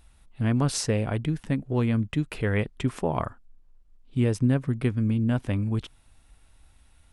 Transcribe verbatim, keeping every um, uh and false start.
and I must say I do think William do carry it too far. He has never given me nothing which